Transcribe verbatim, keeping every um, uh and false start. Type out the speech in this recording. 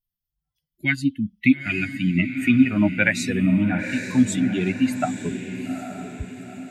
Quasi tutti, alla fine, finirono per essere nominati consiglieri di Stato.